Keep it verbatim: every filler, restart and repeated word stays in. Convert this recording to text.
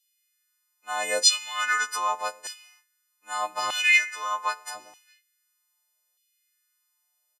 నా యజమానుడితో అబద్ధం, నా భార్యతో అబద్ధము.